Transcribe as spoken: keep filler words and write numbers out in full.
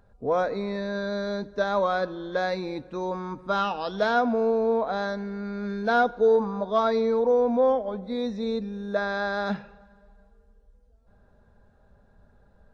وإن توليتم فاعلموا أنكم غير معجز الله